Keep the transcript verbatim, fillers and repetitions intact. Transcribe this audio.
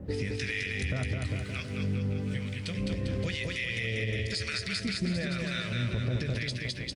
Presidente de... Oye, oye, esta semana es una importante entrevista.